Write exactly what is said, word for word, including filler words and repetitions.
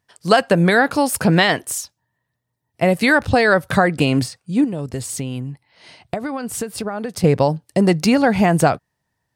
Let the miracles commence. And if you're a player of card games, you know this scene. Everyone sits around a table, and the dealer hands out